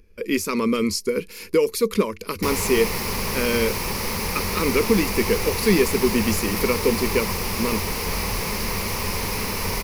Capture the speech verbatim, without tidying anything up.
i samma mönster. Det är också klart att man ser eh, att andra politiker också ger sig på B B C för att de tycker att man